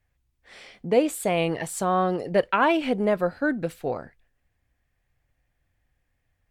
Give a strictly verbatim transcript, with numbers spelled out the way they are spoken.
They sang a song that I had never heard before.